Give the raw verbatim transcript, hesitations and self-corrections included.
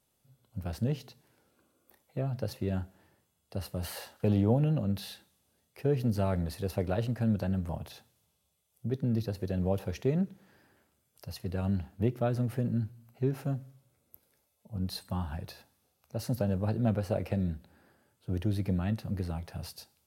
Und was nicht? Ja, dass wir das, was Religionen und Kirchen sagen, dass wir das vergleichen können mit deinem Wort. Wir bitten dich, dass wir dein Wort verstehen, dass wir darin Wegweisung finden, Hilfe und Wahrheit. Lass uns deine Wahrheit immer besser erkennen, so wie du sie gemeint und gesagt hast.